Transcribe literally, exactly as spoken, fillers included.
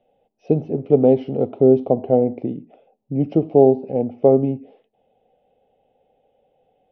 Since inflammation occurs concurrently, neutrophils and foamy